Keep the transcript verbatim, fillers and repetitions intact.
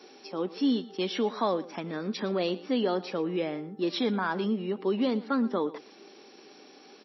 球季结束后才能成为自由球员，也是马林鱼不愿放走他。